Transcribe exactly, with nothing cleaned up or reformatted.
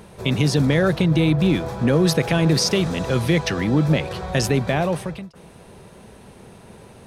in his American debut knows the kind of statement a victory would make as they battle for contention.